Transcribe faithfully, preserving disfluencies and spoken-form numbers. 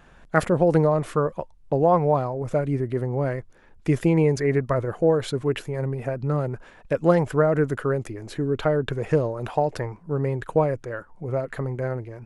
After holding on for a long while without either giving way, the Athenians, aided by their horse, of which the enemy had none, at length routed the Corinthians, who retired to the hill, and halting, remained quiet there, without coming down again.